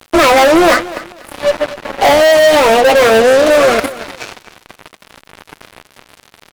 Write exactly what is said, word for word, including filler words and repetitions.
ไหนแล้วเนี่ยเอ๊ะหายไปไหนเนี่ย